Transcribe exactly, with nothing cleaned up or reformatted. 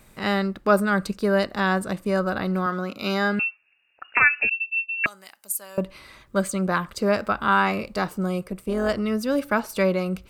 and wasn't articulate as I feel that I normally am on the episode, listening back to it, but I definitely could feel it, and it was really frustrating.